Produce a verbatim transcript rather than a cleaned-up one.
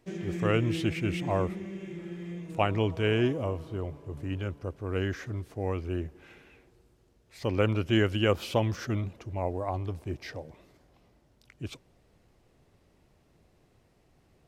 Dear friends, this is our final day of the novena in preparation for the solemnity of the Assumption tomorrow on the Vigil. It's